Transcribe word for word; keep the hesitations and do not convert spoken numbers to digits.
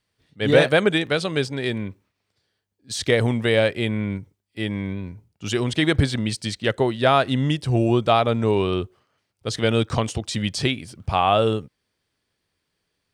Men ja. hvad, hvad med det? Hvad så med sådan en... Skal hun være en... en du siger, hun skal ikke være pessimistisk. Jeg går, jeg, I mit hoved, der er der noget... Der skal være noget konstruktivitet parret